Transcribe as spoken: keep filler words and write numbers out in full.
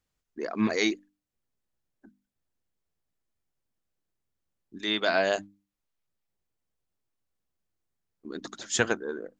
أما إيه؟ ليه بقى؟ أنت كنت بتشغل؟